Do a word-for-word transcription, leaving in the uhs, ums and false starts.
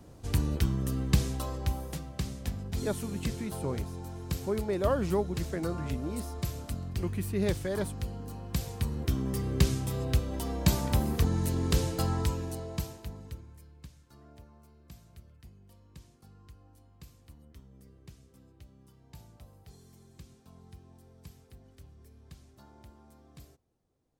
E as substituições? Foi o melhor jogo de Fernando Diniz no que se refere a...